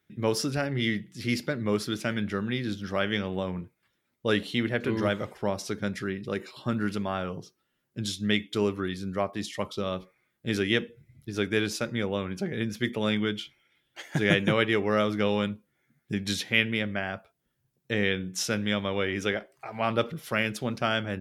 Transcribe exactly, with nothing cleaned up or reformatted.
Most of the time, he he spent most of his time in Germany just driving alone. Like, he would have to Ooh. drive across the country, like hundreds of miles, and just make deliveries and drop these trucks off. And he's like, yep. He's like, they just sent me alone. He's like, I didn't speak the language. He's like, I had no idea where I was going. They just hand me a map and send me on my way. He's like, I wound up in France one time. I had